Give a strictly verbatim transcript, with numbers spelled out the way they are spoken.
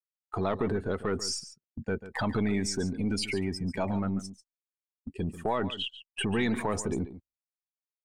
collaborative efforts that companies and industries and governments can forge to reinforce that